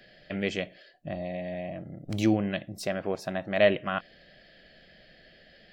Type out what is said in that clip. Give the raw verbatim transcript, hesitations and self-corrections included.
invece eh, Dune insieme forse a Nightmare Alley, ma